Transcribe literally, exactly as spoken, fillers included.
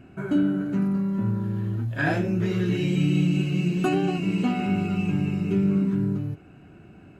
and believe.